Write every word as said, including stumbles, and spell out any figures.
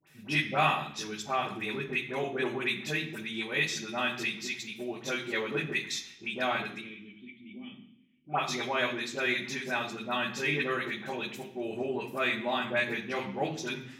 Jim Barnes, who was part of the Olympic gold medal winning team for the U S in the nineteen sixty-four Tokyo Olympics. He died at the age of sixty-one. Passing away on this day in two thousand nineteen, American College Football Hall of Fame linebacker John Ralston